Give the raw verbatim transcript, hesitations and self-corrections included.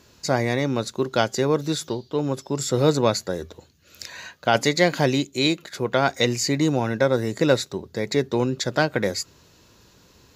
साहाय्याने मजकूर काचेवर दिसतो तो मजकूर सहज वाचता येतो. काचेच्या खाली एक छोटा एल सी डी मॉनिटर देखील असतो. त्याचे तोंड छताकडे असते.